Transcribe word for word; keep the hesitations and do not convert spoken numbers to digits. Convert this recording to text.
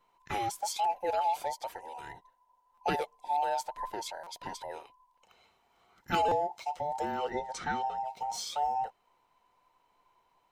Yes, the senior year he feels differently now. Like, he knows the professor has passed away. You know, people die all the time and you can sing